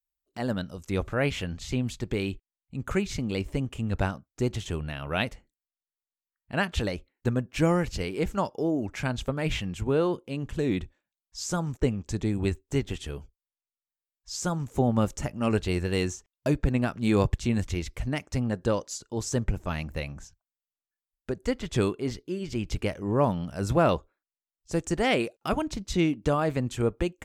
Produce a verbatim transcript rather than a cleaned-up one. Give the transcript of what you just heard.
element of the operation seems to be increasingly thinking about digital now, right? And actually, the majority, if not all, transformations will include something to do with digital. Some form of technology that is opening up new opportunities, connecting the dots, or simplifying things. But digital is easy to get wrong as well. So today, I wanted to dive into a big